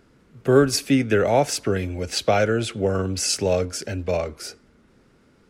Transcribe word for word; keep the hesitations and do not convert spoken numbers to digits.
Birds feed their offspring with spiders, worms, slugs, and bugs.